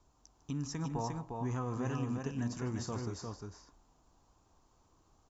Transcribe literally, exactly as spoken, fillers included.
In Singapore, in Singapore we have a very limited natural resources. resources.